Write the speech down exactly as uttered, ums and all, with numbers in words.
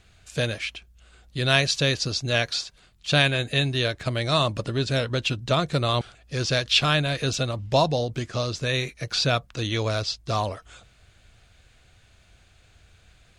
finished. The United States is next, China and India coming on. But the reason I had Richard Duncan on is that China is in a bubble because they accept the U S dollar.